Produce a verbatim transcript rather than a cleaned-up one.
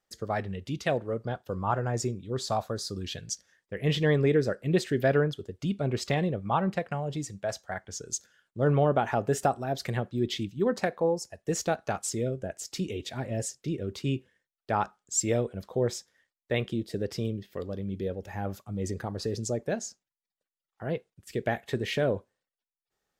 providing a detailed roadmap for modernizing your software solutions. Their engineering leaders are industry veterans with a deep understanding of modern technologies and best practices. Learn more about how this dot labs can help you achieve your tech goals at this dot dot co. That's T H I S D O T dot co. And of course, thank you to the team for letting me be able to have amazing conversations like this. All right, let's get back to the show.